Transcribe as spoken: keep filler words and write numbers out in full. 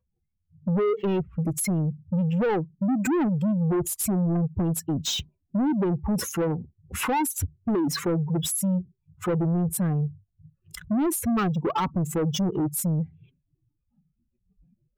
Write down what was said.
wey help di team. Di draw di draw give both teams one point each, wey dem put for first place for Group C for di meantime. Next match go happen for June eighteenth.